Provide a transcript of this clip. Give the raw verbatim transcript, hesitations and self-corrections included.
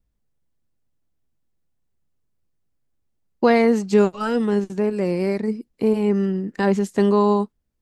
Pues yo, además de leer, em, a veces tengo